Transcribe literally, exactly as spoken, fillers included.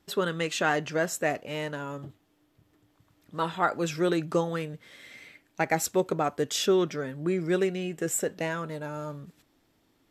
just want to make sure I address that. And um, my heart was really going, like I spoke about the children. We really need to sit down and um,